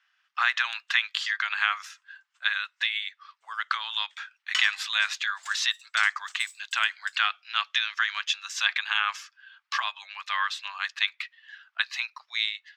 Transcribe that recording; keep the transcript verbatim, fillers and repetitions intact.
I don't think you're going to have uh, the we're a goal up against Leicester, we're sitting back, we're keeping it tight, and we're not, not doing very much in the second half problem with Arsenal. I think I think we